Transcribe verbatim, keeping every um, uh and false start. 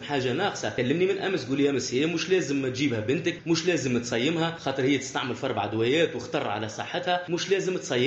حاجه ناقصه. كلمني من امس قول لي امس هي مش لازم تجيبها بنتك، مش لازم تصيمها خاطر هي تستعمل في اربع دوايات واختر على صحتها، مش لازم تصيم